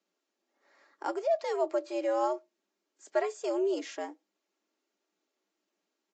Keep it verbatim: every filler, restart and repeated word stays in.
«А где ты его потерял?» – спросил Миша.